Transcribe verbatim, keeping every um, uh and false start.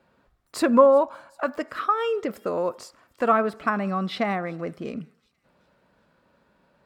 to more of the kind of thoughts that I was planning on sharing with you.